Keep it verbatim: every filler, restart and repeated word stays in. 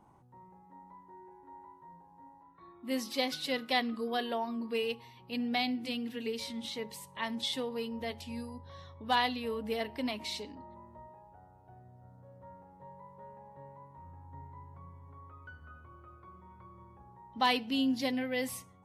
This gesture can go a long way in mending relationships and showing that you value their connection. By being generous,